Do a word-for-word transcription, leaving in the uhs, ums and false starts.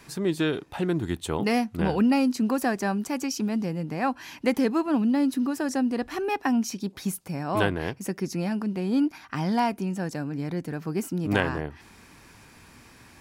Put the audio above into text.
있으면 이제 팔면 되겠죠. 네, 네. 뭐 온라인 중고서점 찾으시면 되는데요. 근데 대부분 온라인 중고서점들의 판매 방식이 비슷해요. 네네. 그래서 그중에 한 군데인 알라딘 서점을 예를 들어 보겠습니다. 네네.